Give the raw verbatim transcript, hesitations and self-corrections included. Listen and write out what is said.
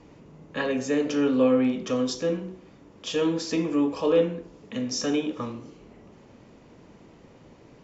Alexander Laurie Johnston, Cheng Xinru Colin and Sunny Ang